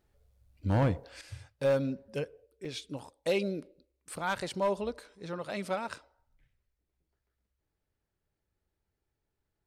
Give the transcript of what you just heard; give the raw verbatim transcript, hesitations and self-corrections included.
Mooi. Um, er is nog één vraag is mogelijk. Is er nog één vraag?